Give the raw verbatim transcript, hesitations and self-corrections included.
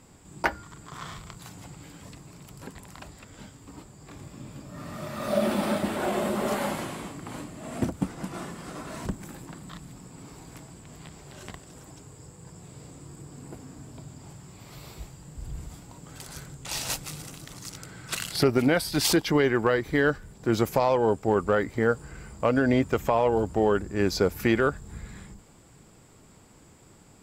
So the nest is situated right here. There's a follower board right here. Underneath the follower board is a feeder.